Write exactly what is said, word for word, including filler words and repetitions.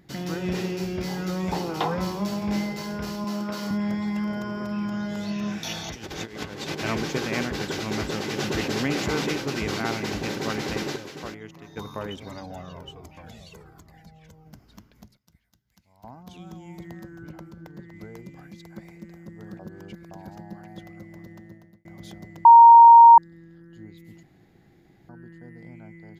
Now, Mature the Anarchist is home myself getting freaking ring trophies, but the amount of get the party thing, so partiers to kill the party is what I want also the party. I'll betray the Anarchist.